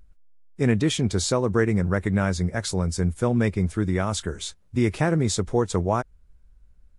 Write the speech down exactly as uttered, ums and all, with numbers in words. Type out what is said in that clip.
In addition to celebrating and recognizing excellence in filmmaking through the Oscars, the Academy supports a wide